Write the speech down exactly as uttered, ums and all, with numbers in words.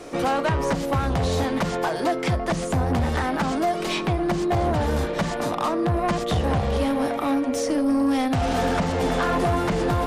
Programs to function. I look at the sun and I look in the mirror. I'm on the right track, yeah, we're on to a winner. I don't know